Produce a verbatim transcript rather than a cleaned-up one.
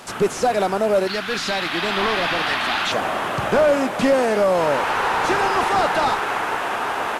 spezzare la manovra degli avversari chiudendo loro la porta in faccia. Del Piero, ce l'hanno fatta!